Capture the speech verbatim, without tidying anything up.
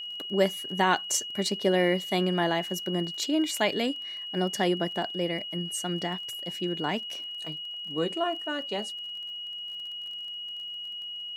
with that particular thing in my life has begun to change slightly, and I'll tell you about that later in some depth if you would like. I would like that, yes.